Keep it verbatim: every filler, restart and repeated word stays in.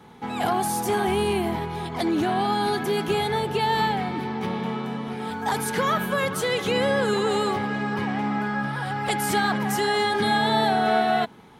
You're still here and you're digging again. That's comfort to you. It's up to you now.